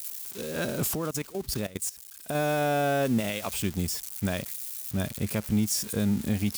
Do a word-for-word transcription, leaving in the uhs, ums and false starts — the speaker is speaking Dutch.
uh, voordat ik optreed? Uh, nee, absoluut niet. Nee, nee, ik heb niet een, een ritueel